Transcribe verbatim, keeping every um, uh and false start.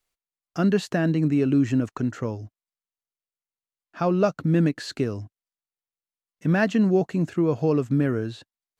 Understanding the illusion of control. How luck mimics skill. Imagine walking through a hall of mirrors,